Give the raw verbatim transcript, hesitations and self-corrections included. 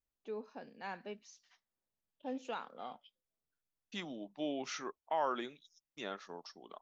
就很难被喷爽了。第五部是二零一一年时候出的，